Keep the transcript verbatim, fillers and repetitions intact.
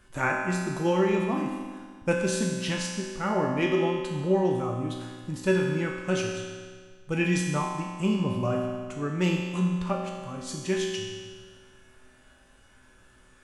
That is the glory of life, that the suggestive power may belong to moral values instead of mere pleasures. But it is not the aim of life to remain untouched by suggestion.